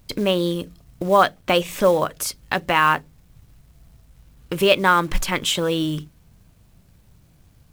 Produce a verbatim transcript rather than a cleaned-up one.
me what they thought about Vietnam potentially